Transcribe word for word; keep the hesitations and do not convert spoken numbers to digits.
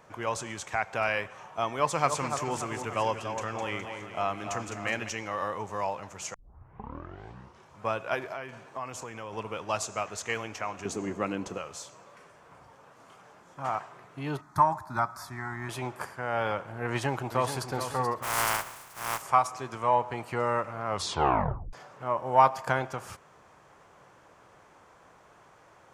We also use Cacti. Um, we also have we some also tools have that we've developed internally um, in terms of managing our, our overall infrastructure. But I, I honestly know a little bit less about the scaling challenges that we've run into those. Uh, you talked that you're using uh, revision control revision systems control for uh, fastly developing your uh, uh, what kind of